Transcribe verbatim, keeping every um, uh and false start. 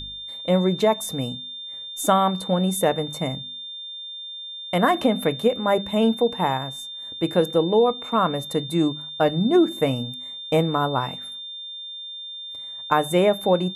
and rejects me. Psalm twenty-seven ten. And I can forget my painful past because the Lord promised to do a new thing in my life. Isaiah forty